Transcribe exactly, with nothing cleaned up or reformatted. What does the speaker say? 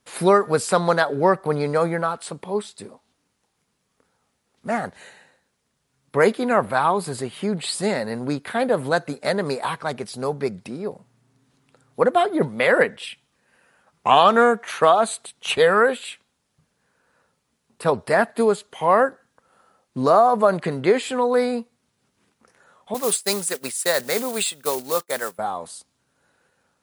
flirt with someone at work when you know you're not supposed to. Man, breaking our vows is a huge sin, and we kind of let the enemy act like it's no big deal. What about your marriage? Honor, trust, cherish, till death do us part, love unconditionally. All those things that we said, maybe we should go look at our vows.